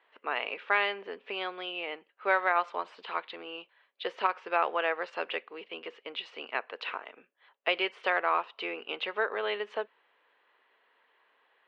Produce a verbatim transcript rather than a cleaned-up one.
my friends and family and whoever else wants to talk to me just talks about whatever subject we think is interesting at the time. I did start off doing introvert-related subjects.